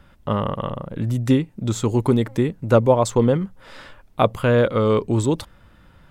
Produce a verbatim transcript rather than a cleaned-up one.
un, l'idée de se reconnecter d'abord à soi-même, après euh, aux autres.